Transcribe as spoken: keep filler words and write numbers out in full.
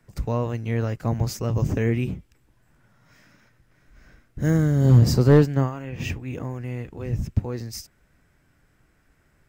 twelve and you're like almost level thirty. Uh, so there's Noddish. We own it with poison.